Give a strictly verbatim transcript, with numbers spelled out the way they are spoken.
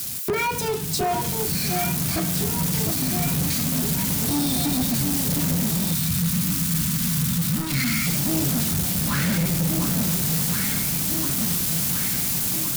Magic trick.